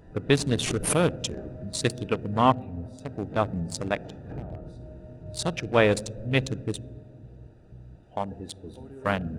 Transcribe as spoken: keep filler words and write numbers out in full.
The business referred to consisted of the marking of several dozen selected cars, in such a way as to permit a visit upon his bosom friend